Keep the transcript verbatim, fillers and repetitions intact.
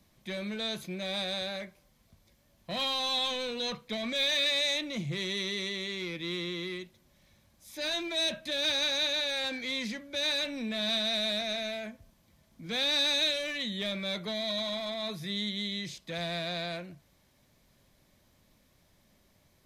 tömlesznek. Hallottam én hírét, szenvedtem is benne, verje meg az Isten.